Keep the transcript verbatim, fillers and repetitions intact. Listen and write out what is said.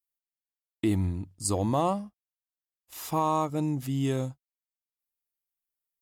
Im Sommer fahren wir